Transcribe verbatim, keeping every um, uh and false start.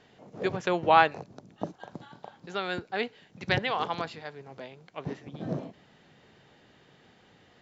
zero point zero one. It's not even, I mean, depending on how much you have in your bank, obviously.